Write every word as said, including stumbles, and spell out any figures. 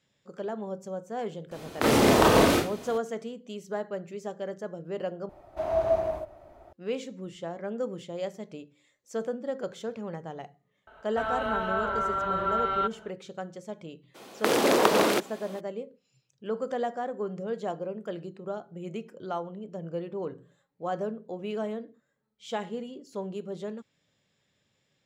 कला महोत्सवाचं आयोजन करण्यात आले। महोत्सवासाठी तीस बाय पंचवीस आकाराचा भव्य रंग वेशभूषा रंगभूषा यासाठी स्वतंत्र कक्ष ठेवण्यात आलाय। कलाकार, मान्यवर तसेच महिला व पुरुष प्रेक्षकांच्यासाठी स्वतंत्र व्यवस्था करण्यात आली। लोककलाकार गोंधळ, जागरण, कलगीतुरा, भेदिक, लावणी, धनगरी ढोल वादन, ओवी गायन, शाहिरी, सोंगी भजन